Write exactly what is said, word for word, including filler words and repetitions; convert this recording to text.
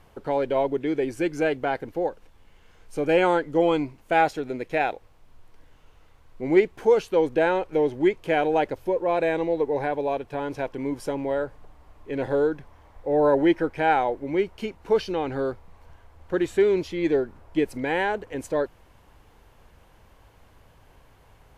a collie dog would do. They zigzag back and forth. So they aren't going faster than the cattle. When we push those down, those weak cattle, like a foot rot animal that we'll have a lot of times have to move somewhere in a herd, or a weaker cow, when we keep pushing on her, pretty soon she either gets mad and starts